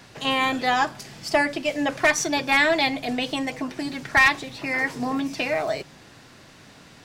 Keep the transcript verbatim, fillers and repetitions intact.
and uh, start to getting the pressing it down and, and making the completed project here momentarily.